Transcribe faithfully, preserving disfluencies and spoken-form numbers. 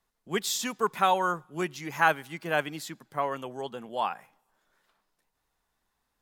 Which superpower would you have if you could have any superpower in the world, and why?